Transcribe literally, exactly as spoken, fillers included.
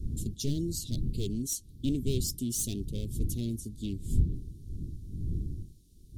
for Johns Hopkins University Center for Talented Youth.